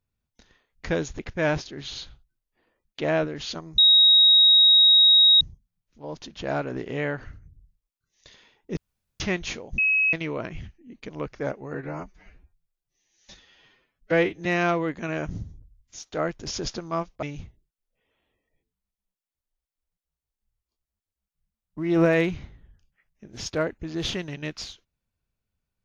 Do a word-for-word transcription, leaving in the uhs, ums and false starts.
because the capacitors gather some voltage out of the air. It's potential. Anyway, you can look that word up. Right now we're going to start the system off by relay in the start position, and it's